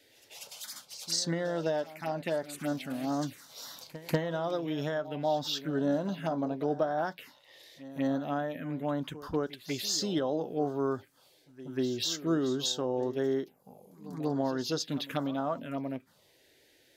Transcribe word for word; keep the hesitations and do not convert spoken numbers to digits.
Smear that contact cement around. Okay, now that we have them all screwed in, I'm going to go back and I am going to put a seal over the screws so they are a little more resistant to coming out, and I'm going to